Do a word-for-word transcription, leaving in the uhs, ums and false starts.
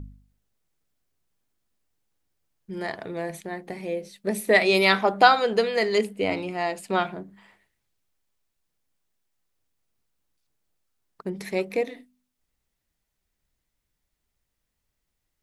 لا ما سمعتهاش، بس يعني هحطها من ضمن الليست، يعني هسمعها. كنت فاكر.